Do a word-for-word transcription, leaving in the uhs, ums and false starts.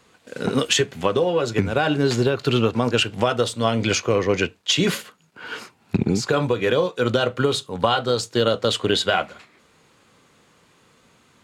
nu, šiaip vadovas, generalinis direktorius, bet man kažkaip vadas nuo angliško žodžio chief skamba geriau ir dar plus vadas tai yra tas, kuris veda.